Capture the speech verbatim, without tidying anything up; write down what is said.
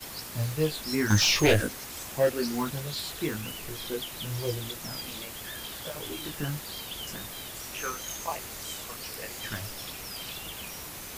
And this mere shred, hardly more than a spearman, persists in living without eating, without defense, chose to fight on the steady train.